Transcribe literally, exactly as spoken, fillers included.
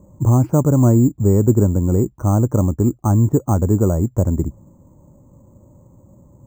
ഭാഷാപരമായി വേദഗ്രന്ഥങ്ങളെ കാലക്രമത്തിൽ അഞ്ച് അടരുകളായി തരംതിരിക്കും.